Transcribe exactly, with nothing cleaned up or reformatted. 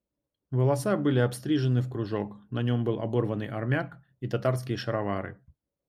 Волоса были обстрижены в кружок, на нем был оборванный армяк и татарские шаровары.